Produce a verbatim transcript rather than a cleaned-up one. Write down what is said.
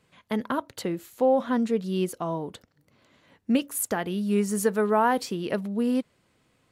and up to four hundred years old. Mixed study uses a variety of weird